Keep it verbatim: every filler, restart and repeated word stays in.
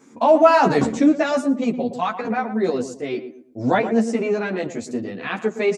Oh, wow, there's two thousand people talking about real estate right in the city that I'm interested in. After Facebook